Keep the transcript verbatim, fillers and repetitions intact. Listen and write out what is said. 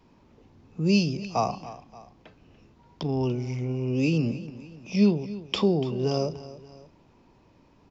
We are bringing you to the